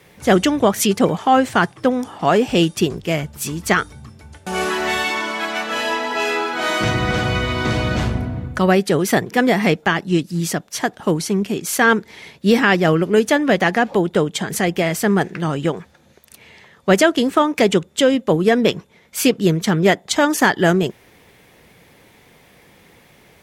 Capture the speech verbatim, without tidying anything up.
就中國試圖開發東海氣田嘅指責。各位早晨，今日係八月二十七號星期三，以下由陸女真為大家報道詳細嘅新聞內容。維州警方繼續追捕一名涉嫌尋日槍殺兩名